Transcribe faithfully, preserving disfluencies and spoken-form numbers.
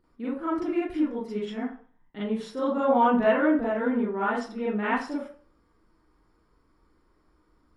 You come to be a pupil teacher, and you still go on better and better, and you rise to be a master.